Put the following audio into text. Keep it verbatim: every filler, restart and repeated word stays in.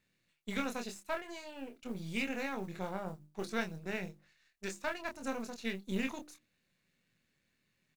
이거는 사실 스탈린을 좀 이해를 해야 우리가 볼 수가 있는데, 이제 스탈린 같은 사람은 사실 일국